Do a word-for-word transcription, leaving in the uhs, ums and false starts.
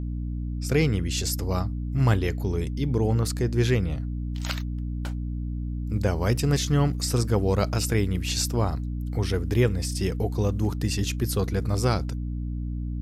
строение вещества, молекулы и броуновское движение. Давайте начнем с разговора о строении вещества. Уже в древности, около двух тысяч пятисот лет назад,